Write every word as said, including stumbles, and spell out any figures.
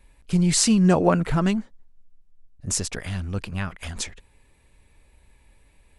Can you see no one coming?" And Sister Anne, looking out, answered,